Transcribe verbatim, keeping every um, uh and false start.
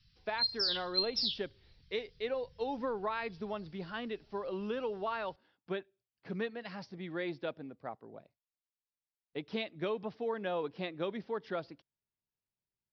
factor in our relationship, it, it'll override the ones behind it for a little while, but commitment has to be raised up in the proper way. It can't go before no. It can't go before trust. It